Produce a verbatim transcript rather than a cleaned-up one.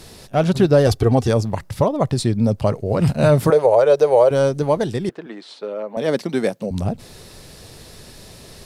Ellers så trodde jeg Jesper og Mathias i hvert fall hadde vært i Syden et par år, for det var, det var, det var veldig lite lys, Marie. Jeg vet ikke om du vet noe om det her?